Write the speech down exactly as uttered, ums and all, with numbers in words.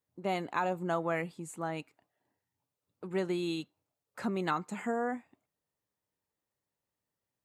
then out of nowhere, he's like really coming on to her.